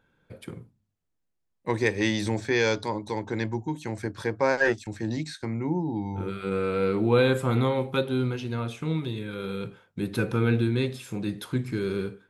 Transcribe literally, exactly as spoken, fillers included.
actuellement. Ok, et ils ont fait, euh, t'en, t'en connais beaucoup qui ont fait prépa et qui ont fait l'X comme nous ou... Euh, ouais, enfin non, pas de ma génération, mais euh, mais t'as pas mal de mecs qui font des trucs. euh,